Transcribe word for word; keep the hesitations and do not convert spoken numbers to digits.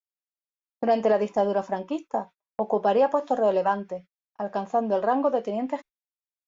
Durante la dictadura franquista ocuparía puestos relevantes, alcanzando el rango de teniente general.